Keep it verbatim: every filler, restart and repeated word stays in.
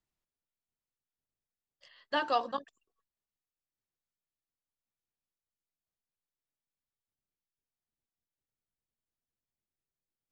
D'accord, donc